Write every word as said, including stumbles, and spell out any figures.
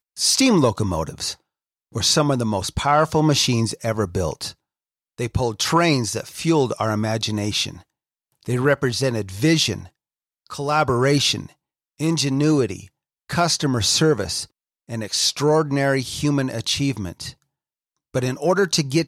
Steam locomotives were some of the most powerful machines ever built. They pulled trains that fueled our imagination. They represented vision, collaboration, ingenuity, customer service, and extraordinary human achievement. But in order to get